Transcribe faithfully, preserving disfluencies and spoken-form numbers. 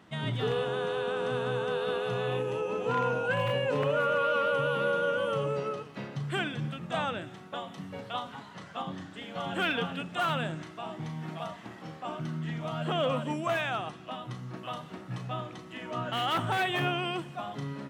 Hey, little darling. Hey, little darling. Oh, well. How are you?